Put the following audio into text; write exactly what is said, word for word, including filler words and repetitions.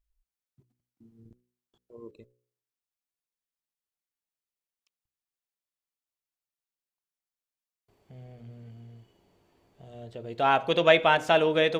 Okay. हम्म, हम्म, हम्म। अच्छा भाई, तो आपको तो भाई पाँच साल हो गए तो